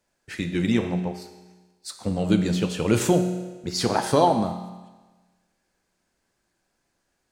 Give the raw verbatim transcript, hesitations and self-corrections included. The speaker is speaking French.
Philippe de Villiers, on en pense ce qu'on en veut bien sûr sur le fond, mais sur la forme,